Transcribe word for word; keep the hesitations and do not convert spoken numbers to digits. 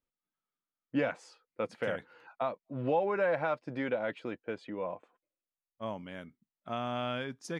Yes, that's fair. Okay. Uh, what would I have to do to actually piss you off? Oh man, uh, it's a